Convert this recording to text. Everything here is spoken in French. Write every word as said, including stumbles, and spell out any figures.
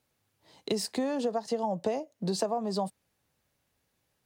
Est-ce que je partirai en paix de savoir mes enfants